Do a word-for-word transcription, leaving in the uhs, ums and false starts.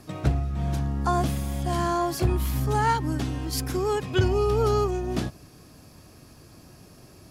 A thousand flowers could bloom.